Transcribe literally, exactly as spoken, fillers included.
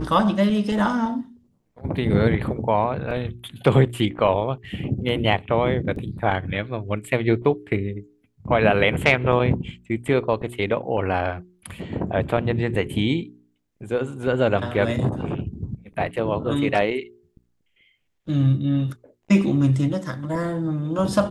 có những cái cái đó không? Công ty của tôi thì không có. Đấy, tôi chỉ có nghe nhạc thôi, và thỉnh thoảng nếu mà muốn xem YouTube thì gọi là lén xem thôi, chứ chưa có cái chế độ là ờ, cho nhân viên giải trí giữa giữa giờ làm À việc. vậy hả? Hiện tại chưa có cơ chế Ừ, đấy. ừ, ừ. Cái của mình thì nó thẳng ra nó sắp